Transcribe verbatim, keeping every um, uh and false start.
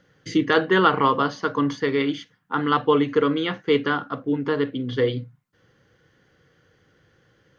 L'elasticidad de la roba s'aconsegueix amb la policromia feta a punta de pinzell.